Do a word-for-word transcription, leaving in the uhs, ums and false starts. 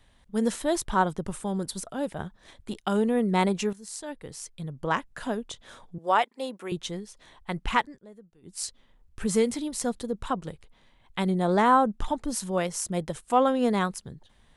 When the first part of the performance was over, the owner and manager of the circus, in a black coat, white knee breeches, and patent leather boots, presented himself to the public and in a loud, pompous voice made the following announcement.